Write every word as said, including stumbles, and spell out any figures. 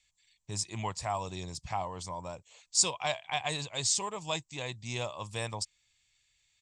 his immortality and his powers and all that. So I I I sort of like the idea of Vandal